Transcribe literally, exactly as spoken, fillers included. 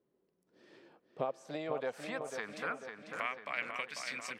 Papst Leo der vierzehnte. war beim Gottesdienst im